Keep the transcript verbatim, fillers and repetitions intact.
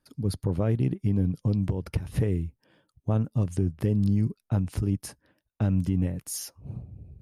was provided in an onboard cafe, one of the then-new Amfleet Amdinets.